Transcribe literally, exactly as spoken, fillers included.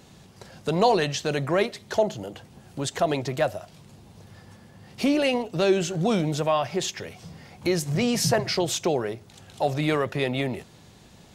the knowledge that a great continent was coming together. Healing those wounds of our history is the central story of the European Union.